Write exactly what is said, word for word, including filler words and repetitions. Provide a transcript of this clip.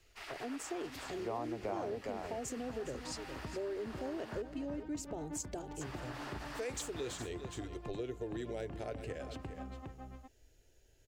Unsafe and Gone Nagata can cause an overdose. More info at opioid response dot info. Thanks for listening to the Political Rewind podcast.